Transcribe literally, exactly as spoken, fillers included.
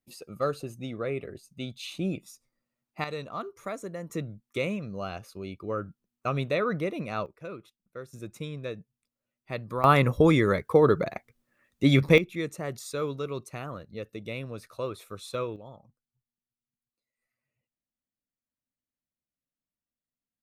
versus the Raiders. The Chiefs had an unprecedented game last week where, I mean, they were getting out-coached versus a team that had Brian Hoyer at quarterback. The Patriots had so little talent, yet the game was close for so long.